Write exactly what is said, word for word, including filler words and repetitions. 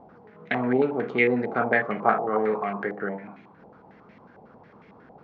I'm waiting for Kaylyn to come back from Park Royal on Pickering.